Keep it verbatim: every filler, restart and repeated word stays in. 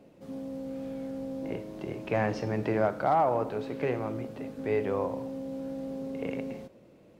este, quedan en el cementerio acá, otros se creen, ¿viste? Pero eh,